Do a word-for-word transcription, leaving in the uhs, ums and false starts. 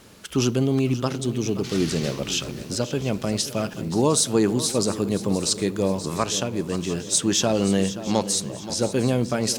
którzy będą mieli bardzo dużo do powiedzenia w Warszawie. Zapewniam Państwa, głos województwa zachodniopomorskiego w Warszawie będzie słyszalny mocno. Zapewniamy Państwa,